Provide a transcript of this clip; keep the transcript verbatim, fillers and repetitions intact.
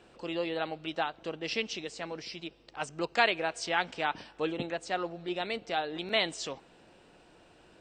corridoio della mobilità Tor de' Cenci che siamo riusciti a sbloccare grazie anche a, voglio ringraziarlo pubblicamente, all'immenso